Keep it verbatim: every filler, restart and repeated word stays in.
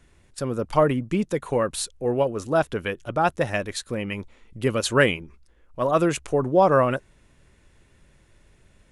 Some of the party beat the corpse, or what was left of it, about the head, exclaiming, "Give us rain," while others poured water on it